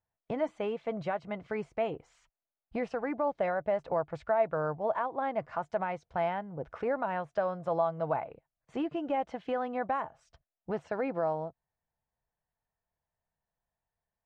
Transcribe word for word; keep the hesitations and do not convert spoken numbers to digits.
in a safe and judgment-free space. Your Cerebral therapist or prescriber will outline a customized plan with clear milestones along the way, so you can get to feeling your best. With Cerebral,